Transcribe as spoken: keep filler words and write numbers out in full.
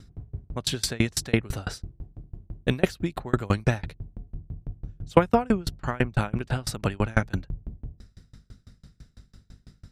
Let's just say it stayed with us. And next week we're going back. So I thought it was prime time to tell somebody what happened.